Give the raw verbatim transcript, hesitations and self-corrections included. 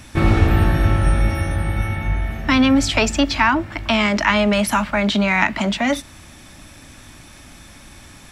My name is Tracy Chow, and I am a software engineer at Pinterest.